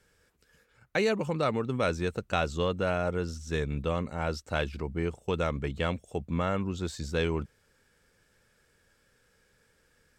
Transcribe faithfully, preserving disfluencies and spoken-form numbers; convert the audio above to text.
اگر بخوام در مورد وضعیت قضا در زندان از تجربه خودم بگم، خب من روز سیزده